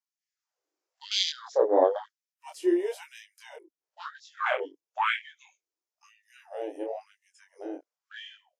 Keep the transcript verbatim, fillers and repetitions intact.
What's your username, dude? Right, you don't want to be taking that.